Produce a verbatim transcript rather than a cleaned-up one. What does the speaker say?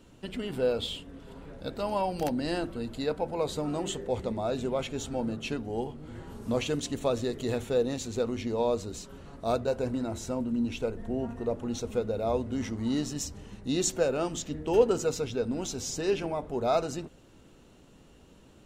O inverso. Então há um momento em que a população não suporta mais, eu acho que esse momento chegou. Nós temos que fazer aqui referências elogiosas à determinação do Ministério Público, da Polícia Federal, dos juízes, e esperamos que todas essas denúncias sejam apuradas. Em